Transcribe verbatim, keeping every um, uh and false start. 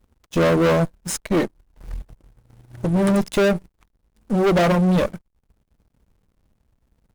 JavaScript. Tak می‌بینید که رو برام میاره.